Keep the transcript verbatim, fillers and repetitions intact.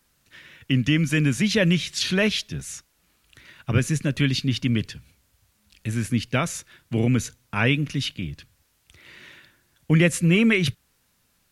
In dem Sinne sicher nichts Schlechtes. Aber es ist natürlich nicht die Mitte. Es ist nicht das, worum es eigentlich geht. Und jetzt nehme ich